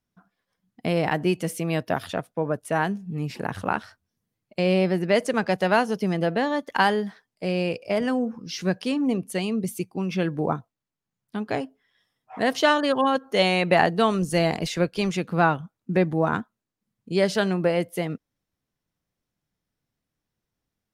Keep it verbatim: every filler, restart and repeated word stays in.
עדי, תשימי אותה עכשיו פה בצד, אני אשלח לך. וזה בעצם הכתבה הזאת מדברת על אילו שווקים נמצאים בסיכון של בועה. אוקיי? ואפשר לראות באדום זה שווקים שכבר בבועה. יש לנו בעצם